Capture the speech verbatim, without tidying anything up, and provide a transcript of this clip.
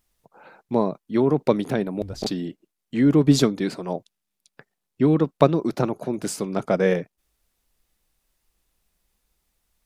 まあ、ヨーロッパみたいなもんだし、ユーロビジョンっていうその、ヨーロッパの歌のコンテストの中で、